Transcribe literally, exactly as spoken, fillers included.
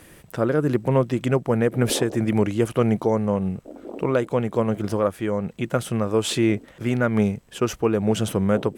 Θα λέγατε λοιπόν ότι εκείνο που ενέπνευσε την δημιουργία αυτών των εικόνων, των λαϊκών εικόνων και λιθογραφιών, ήταν στο να δώσει δύναμη σε όσους πολεμούσαν στο μέτωπο